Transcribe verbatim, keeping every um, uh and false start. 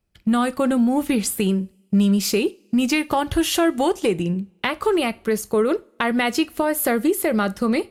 নয় কোনো মুভির সিন, নিমিষেই নিজের কণ্ঠস্বর বদলে দিন। এখনই এক প্রেস করুন আর ম্যাজিক ভয়েস সার্ভিসের মাধ্যমে